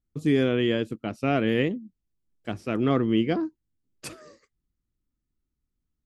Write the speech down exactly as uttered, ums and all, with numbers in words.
consideraría eso cazar, ¿eh? ¿Cazar una hormiga?